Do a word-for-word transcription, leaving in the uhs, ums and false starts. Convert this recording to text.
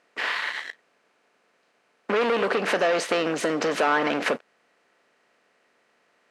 Really looking for those things and designing for